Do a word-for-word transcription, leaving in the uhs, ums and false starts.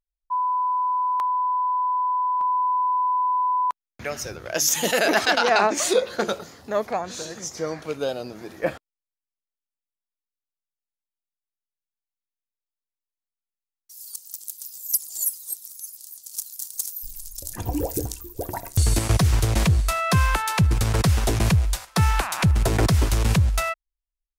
Don't say the rest. Yeah. No context. Don't put that on the video.